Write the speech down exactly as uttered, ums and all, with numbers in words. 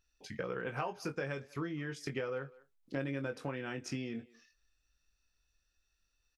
together. It helps that they had three years together, ending in that twenty nineteen.